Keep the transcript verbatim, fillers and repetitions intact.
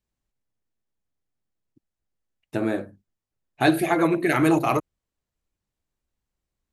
تمام. هل في حاجه ممكن اعملها تعرف؟